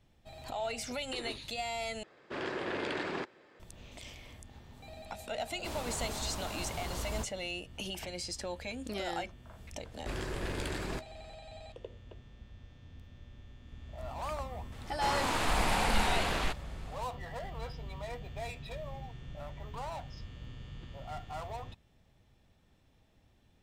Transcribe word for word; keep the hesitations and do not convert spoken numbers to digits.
Oh, he's ringing again. I, th I think you're probably safe to just not use anything until he, he finishes talking, yeah. but I don't know. Uh, hello? Hello. Hi. Well, if you're hearing this and you made it to day two, uh, congrats. I, I won't...